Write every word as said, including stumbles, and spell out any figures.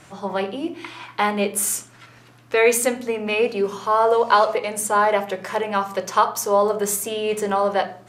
Hawaii, and it's very simply made. You hollow out the inside after cutting off the top, so all of the seeds and all of that